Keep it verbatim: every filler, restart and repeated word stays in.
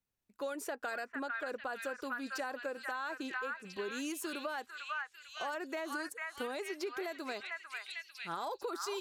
कोण सकारात्मक करपाचो तूं विचार करता ही एक बरी सुरवात. अर्दे झूज थंयच जिखलें तुवें. हांव खोशी.